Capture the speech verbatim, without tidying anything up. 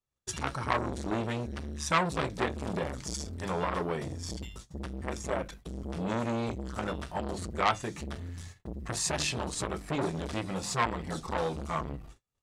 Takaharu's leaving sounds like Dead Can Dance in a lot of ways. Has that moody, kind of almost gothic, processional sort of feeling. There's even a song on here called um,